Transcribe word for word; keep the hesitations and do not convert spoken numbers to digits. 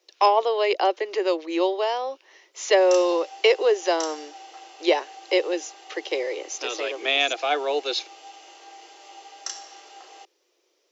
all the way up into the wheel well. So it was, um, yeah, it was precarious. To I was like, man, if I roll this